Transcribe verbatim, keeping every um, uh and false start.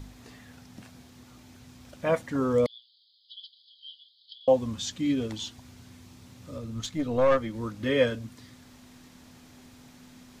After uh, all the mosquitoes, uh, the mosquito larvae were dead,